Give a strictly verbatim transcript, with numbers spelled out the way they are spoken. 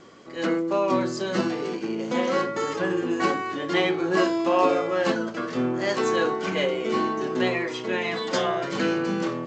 A force of me had to move the neighborhood far. Well, that's okay. The mayor's grandpa, he